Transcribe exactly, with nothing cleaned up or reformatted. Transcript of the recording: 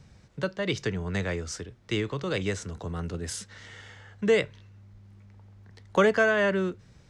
だったり人にお願いをするっていうことがイエスのコマンドです。で、これからやる